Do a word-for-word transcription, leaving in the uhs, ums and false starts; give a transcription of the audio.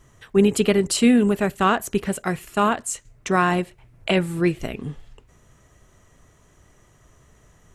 We need to get in tune with our thoughts because our thoughts drive everything.